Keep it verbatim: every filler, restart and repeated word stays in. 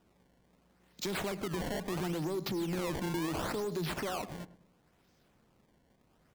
Just like the disciples on the road to Emmaus when they were so distraught